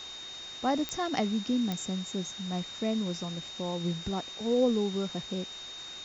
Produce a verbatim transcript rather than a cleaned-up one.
By the time I regained my senses, my friend was on the floor with blood all over her head.